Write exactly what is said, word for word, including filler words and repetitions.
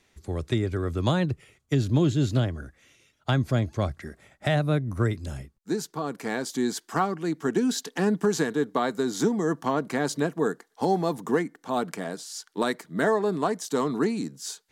For Theater of the Mind is Moses Znaimer. I'm Frank Proctor. Have a great night. This podcast is proudly produced and presented by the Zoomer Podcast Network, home of great podcasts like Marilyn Lightstone Reads.